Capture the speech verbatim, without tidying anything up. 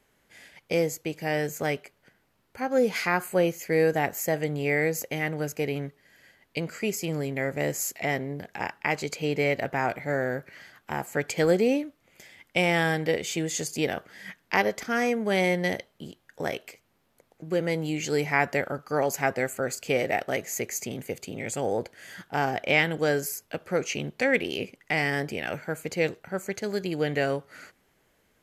is because like probably halfway through that seven years, Anne was getting increasingly nervous and uh, agitated about her uh, fertility. And she was just, you know, at a time when like women usually had their, or girls had their first kid at like sixteen, fifteen years old. Uh, Anne was approaching thirty, and, you know, her fertil- her fertility window